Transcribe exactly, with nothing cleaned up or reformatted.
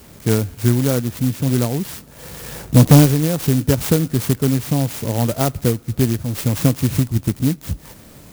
Euh, je vais vous lire la définition du Larousse. Donc un ingénieur, c'est une personne que ses connaissances rendent apte à occuper des fonctions scientifiques ou techniques,